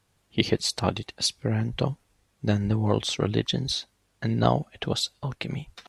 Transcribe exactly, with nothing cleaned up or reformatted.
He had studied Esperanto, then the world's religions, and now it was alchemy.